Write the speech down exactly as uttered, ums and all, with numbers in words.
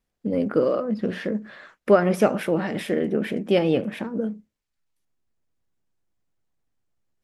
那个就是不管是小说还是就是电影啥的。